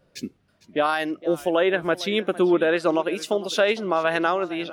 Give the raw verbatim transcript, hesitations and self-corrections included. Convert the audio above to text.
Ja, en onvolledig met Siempertour, daar is dan nog iets van te zeggen, maar we hebben nou die is